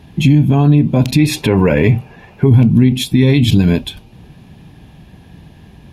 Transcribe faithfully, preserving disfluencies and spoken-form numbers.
Giovanni Battista Re, who had reached the age limit.